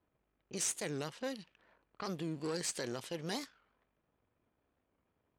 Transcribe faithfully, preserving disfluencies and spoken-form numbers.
I stedet for. Kan du gå i stedet for meg?